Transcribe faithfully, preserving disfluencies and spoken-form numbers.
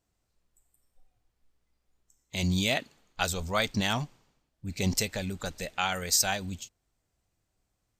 And yet, as of right now, we can take a look at the R S I, which